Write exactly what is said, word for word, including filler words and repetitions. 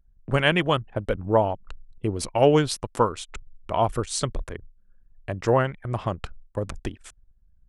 When anyone had been wronged, he was always the first to offer sympathy and join in the hunt for the thief.